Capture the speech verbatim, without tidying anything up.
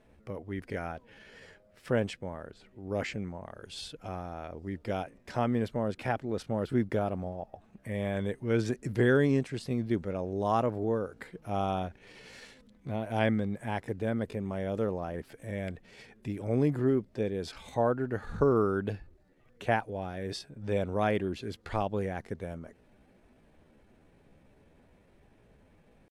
But we've got French Mars, Russian Mars, uh, we've got communist Mars, capitalist Mars, we've got them all. And it was very interesting to do, but a lot of work. Uh, I'm an academic in my other life, and the only group that is harder to herd cat-wise than writers is probably academic.